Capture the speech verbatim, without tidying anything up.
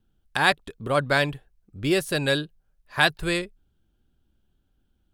act broadband, BSNL, Hathway